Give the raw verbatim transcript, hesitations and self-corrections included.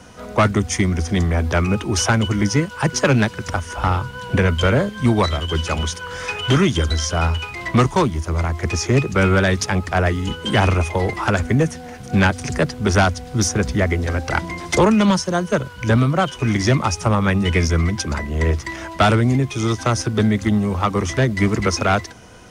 ጓዶቹ ይምሩትን የሚያዳምጥ ውሳኔ ሁሉ ጊዜ አጭርና ቀልጣፋ እንደነበረ ይወራል ጎጃም ውስጥ ድሩ እየበዛ ምርኮ እየተበራከተ ሲሄድ በበላይ ጫንቃ ላይ ያረፈው ኃላፊነት እና ጥልቀት ብዛት ብስለት ያገኘ መጣ ጦርን ለማስተዳደር ለመምራት ሁሉ ጊዜም አስተማማኝ የገንዘብ ምንጭ ማግኘት ባለበኝነት ይዞታ ስር በሚገኙ ሀገሮች ላይ ግብር በስርዓት